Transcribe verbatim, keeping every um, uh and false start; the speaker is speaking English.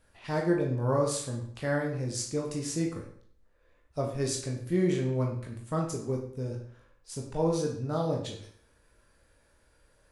haggard and morose from carrying his guilty secret, of his confusion when confronted with the supposed knowledge of it.